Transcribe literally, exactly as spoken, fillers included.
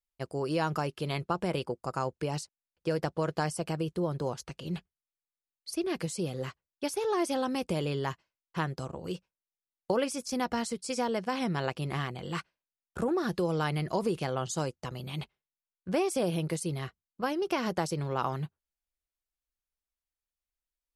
joku iankaikkinen paperikukkakauppias, joita portaissa kävi tuon tuostakin. Sinäkö siellä? Ja sellaisella metelillä, hän torui. Olisit sinä päässyt sisälle vähemmälläkin äänellä. Rumaa tuollainen ovikellon soittaminen. V C-henkö sinä, vai mikä hätä sinulla on?